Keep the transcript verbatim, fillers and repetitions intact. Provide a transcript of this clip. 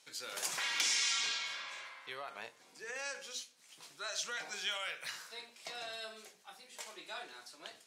It's alright. You right, mate? Yeah, just let's wreck the joint. I think um, I think we should probably go now, Tommy.